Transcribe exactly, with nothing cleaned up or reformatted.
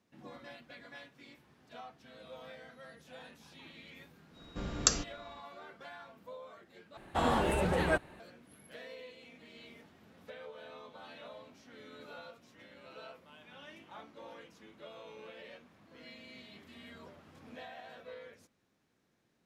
Poor man, beggar man, thief, doctor, lawyer, merchant, chief. We all are bound for goodbye. Baby, farewell, my own true love, true love. I'm going to go away and leave you. Never.